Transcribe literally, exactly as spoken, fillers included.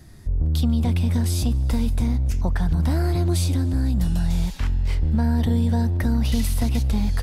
君だけが知っていて他の誰も知らない名前、丸い輪っかを引っ提げて